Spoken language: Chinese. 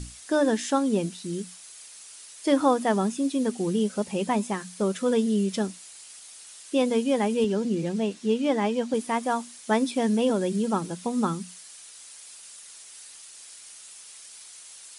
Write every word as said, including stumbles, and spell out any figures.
割了双眼皮。最后在王新军的鼓励和陪伴下，走出了抑郁症，变得越来越有女人味，也越来越会撒娇，完全没有了以往的锋芒。